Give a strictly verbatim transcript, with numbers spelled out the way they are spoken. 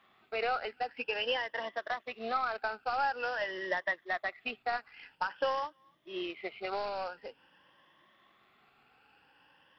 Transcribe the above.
pero el taxi que venía detrás de esta Traffic no alcanzó a verlo, el, la, la taxista pasó y se llevó... Se,